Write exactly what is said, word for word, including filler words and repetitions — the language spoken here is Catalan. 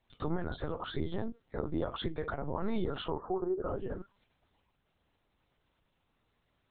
Tomen a ser l'oxigen, el diòxid de carboni i el sulfur d'hidrogen.